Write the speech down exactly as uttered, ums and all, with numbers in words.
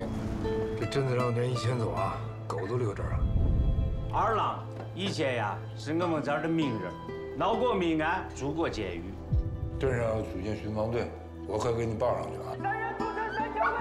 这真的让年一牵走啊，狗都留这儿了。二郎以前呀是我们这儿的名人，闹过命案，住过监狱。镇上要组建巡防队，我可给你报上去啊。